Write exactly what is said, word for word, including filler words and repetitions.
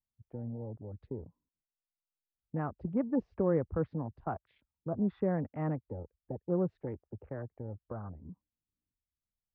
during World War Two. Now, to give this story a personal touch, let me share an anecdote that illustrates the character of Browning.